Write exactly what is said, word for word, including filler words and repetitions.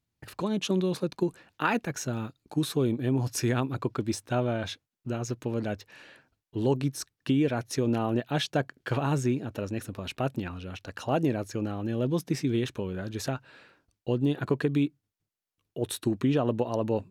v konečnom dôsledku aj tak sa ku svojim emóciám ako keby staváš, dá sa povedať, logicky, racionálne, až tak kvázi, a teraz nechcem povedať špatne, ale že až tak chladne racionálne, lebo ty si vieš povedať, že sa od nej ako keby odstúpiš, alebo, alebo